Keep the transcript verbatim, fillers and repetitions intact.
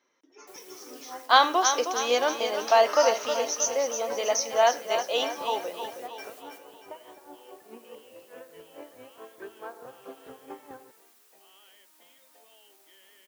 Ambos estuvieron en el palco de Philips Stadium de la ciudad de Eindhoven.